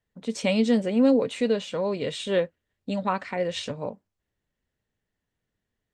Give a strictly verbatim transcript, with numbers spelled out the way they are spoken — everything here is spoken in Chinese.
就前一阵子，因为我去的时候也是樱花开的时候，